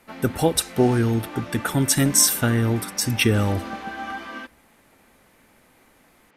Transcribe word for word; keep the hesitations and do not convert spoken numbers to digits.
The pot boiled, but the contents failed to gel.